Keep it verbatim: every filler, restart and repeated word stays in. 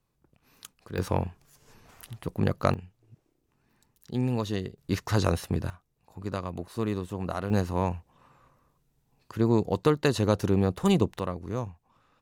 그래서 조금 약간 읽는 것이 익숙하지 않습니다. 거기다가 목소리도 조금 나른해서, 그리고 어떨 때 제가 들으면 톤이 높더라고요.